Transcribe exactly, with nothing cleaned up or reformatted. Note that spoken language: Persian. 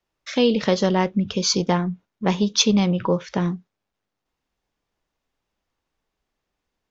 خیلی خجالت می‌کشیدم و هیچی نمی‌گفتم.